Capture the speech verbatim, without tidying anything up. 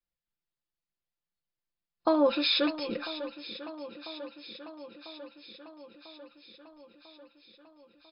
哦，是尸体啊。